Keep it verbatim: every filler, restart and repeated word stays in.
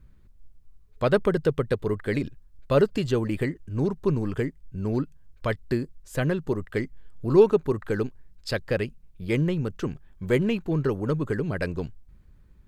பதப்படுத்தப்பட்ட பொருட்களில் பருத்தி ஜவுளிகள், நூற்பு நூல்கள், நூல், பட்டு, சணல் பொருட்கள், உலோகப் பொருட்களும், சர்க்கரை, எண்ணெய் மற்றும் வெண்ணெய் போன்ற உணவுகளும் அடங்கும்.